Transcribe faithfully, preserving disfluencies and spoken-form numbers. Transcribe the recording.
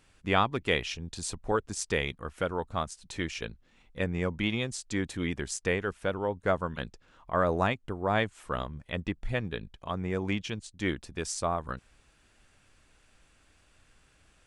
The obligation to support the state or federal constitution and the obedience due to either state or federal government are alike derived from and dependent on the allegiance due to this sovereign.